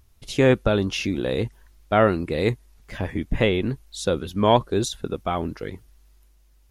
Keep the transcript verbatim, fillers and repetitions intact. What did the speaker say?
Etiobalanculae, barangay, Kahupain serve as markers for the boundary.